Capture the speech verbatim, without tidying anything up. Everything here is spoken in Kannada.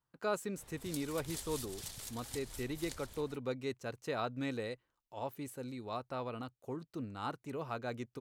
ಹಣಕಾಸಿನ್ ಸ್ಥಿತಿ ನಿರ್ವಹಿಸೋದು ಮತ್ತೆ ತೆರಿಗೆ ಕಟ್ಟೋದ್ರ್ ಬಗ್ಗೆ ಚರ್ಚೆ ಆದ್ಮೇಲೆ ಆಫೀಸಲ್ಲಿ ವಾತಾವರಣ ಕೊಳ್ತು ನಾರ್ತಿರೋ ಹಾಗಾಗಿತ್ತು.